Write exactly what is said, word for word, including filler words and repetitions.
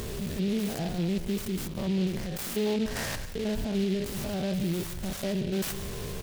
in äh, die Kommunikation der Familie zu fördern, die Patienten